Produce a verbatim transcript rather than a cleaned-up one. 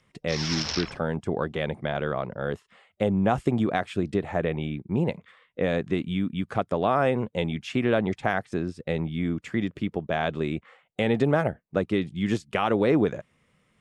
and you returned to organic matter on Earth, and nothing you actually did had any meaning. Uh, that you you cut the line and you cheated on your taxes and you treated people badly, and it didn't matter. Like it, you just got away with it.